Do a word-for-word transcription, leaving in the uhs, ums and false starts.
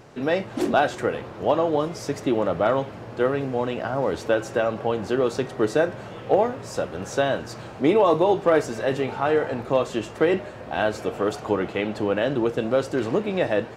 In May, last trading, one oh one sixty-one a barrel during morning hours. That's down zero point zero six percent or seven cents. Meanwhile, gold prices edging higher in cautious trade as the first quarter came to an end, with investors looking ahead